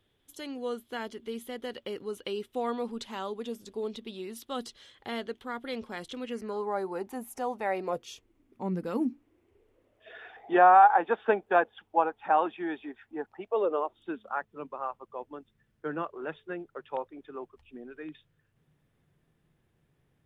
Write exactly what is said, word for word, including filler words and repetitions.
was that they said that it was a former hotel which is going to be used, but uh, the property in question, which is Mulroy Woods, is still very much on the go. Yeah, I just think that's what it tells you is you've, you have people in offices acting on behalf of government who are not listening or talking to local communities.